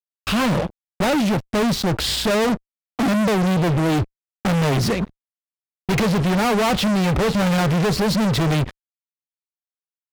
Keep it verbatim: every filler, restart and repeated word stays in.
How? Why does your face look so unbelievably amazing? Because if you're not watching me in person right now, if you're just listening to me,